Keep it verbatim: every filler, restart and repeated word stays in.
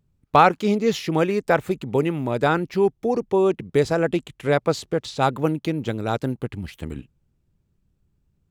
پارکہِ ہٕنٛدِس شُمٲلی طرفٕک بۄنِم مٲدان چھُ پوٗرٕ پٲٹھۍ بیسالٹک ٹریپس پٮ۪ٹھ ساگون کٮ۪ن جنگلاتن پٮ۪ٹھ مُشتمِل۔